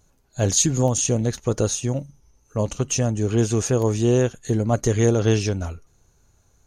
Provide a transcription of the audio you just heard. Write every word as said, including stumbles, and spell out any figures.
Elle subventionne l'exploitation, l'entretien du réseau ferroviaire et le matériel régional.